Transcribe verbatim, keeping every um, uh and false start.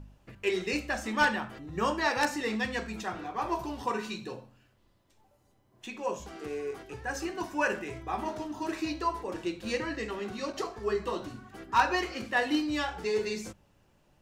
El de esta semana. No me hagas el engaña pichanga. Vamos con Jorgito. Chicos, eh, está siendo fuerte. Vamos con Jorgito porque quiero el de noventa y ocho o el Toti. A ver esta línea de... de...